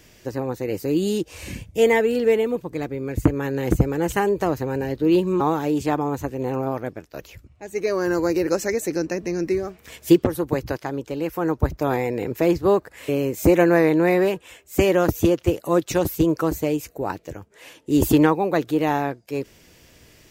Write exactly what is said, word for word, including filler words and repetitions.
Entonces vamos a hacer eso. Y en abril veremos, porque la primera semana es Semana Santa o Semana de Turismo, ¿no? Ahí ya vamos a tener nuevo repertorio. Así que bueno, cualquier cosa que se contacten contigo. Sí, por supuesto, está mi teléfono puesto en, en Facebook, eh, cero nueve nueve, cero siete ocho, cinco seis cuatro. Y si no, con cualquiera que